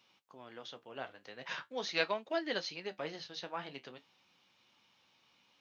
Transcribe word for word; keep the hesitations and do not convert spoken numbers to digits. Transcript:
Como el oso polar, ¿me entendés? Música, ¿con cuál de los siguientes países se usa más el instrumento?